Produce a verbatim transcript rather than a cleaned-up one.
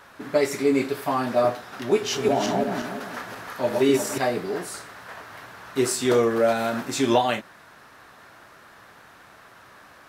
You basically need to find out which one of these cables is your um, is your line.